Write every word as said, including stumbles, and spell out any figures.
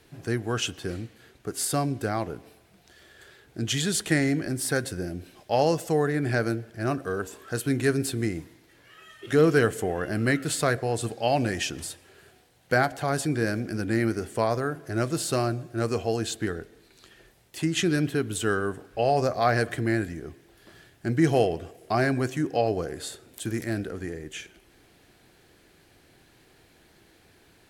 They worshipped him, but some doubted. And Jesus came and said to them, "All authority in heaven and on earth has been given to me. Go therefore and make disciples of all nations, baptizing them in the name of the Father and of the Son and of the Holy Spirit, teaching them to observe all that I have commanded you. And behold, I am with you always to the end of the age."